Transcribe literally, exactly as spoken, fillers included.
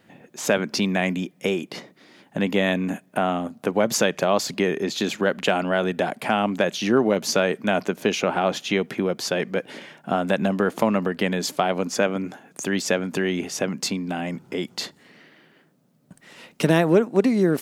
seventeen ninety-eight. And again, uh, the website to also get is just rep john riley dot com. That's your website, not the official House G O P website. But uh, that number, phone number again, is five one seven, three seven three, one seven nine eight. Can I? What What are your